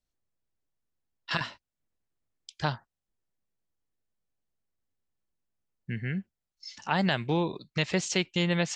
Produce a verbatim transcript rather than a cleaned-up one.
Heh, tamam. Hı hı. Aynen bu nefes tekniğini